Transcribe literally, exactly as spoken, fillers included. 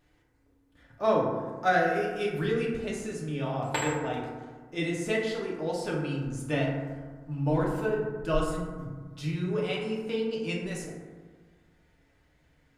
Oh, uh, it, it really pisses me off that, like, it essentially also means that Martha doesn't do anything in this